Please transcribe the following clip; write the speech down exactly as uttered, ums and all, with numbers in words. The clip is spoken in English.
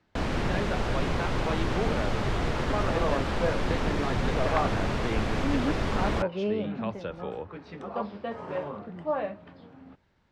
Actually, Costa for.